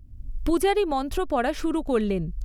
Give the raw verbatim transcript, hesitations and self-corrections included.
পূজারী মন্ত্র পড়া শুরু করলেন।